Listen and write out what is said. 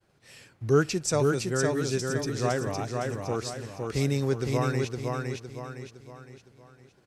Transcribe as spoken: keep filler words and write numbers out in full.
Birch itself Birch is very itself resistant, resistant to dry rot. Dry rot. Of course, painting with the varnish, the varnish, the varnish, the varnish, the varnish.